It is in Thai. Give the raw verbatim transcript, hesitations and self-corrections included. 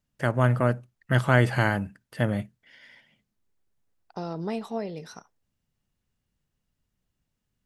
แซลมอนก็ไม่ค่อยทานใช่ไหมเออไม่ค่อยเลยค่ะ